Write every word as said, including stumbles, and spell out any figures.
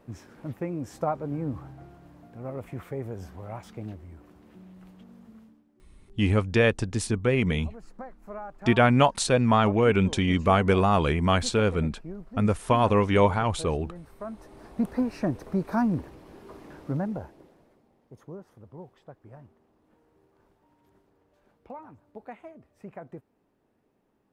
And things start anew. There are a few favors we're asking of you. Ye have dared to disobey me. Did I not send my word unto you by Bilali, my servant, and the father of your household? Be patient, be kind. Remember, it's worse for the bloke stuck behind. Plan, book ahead, seek out different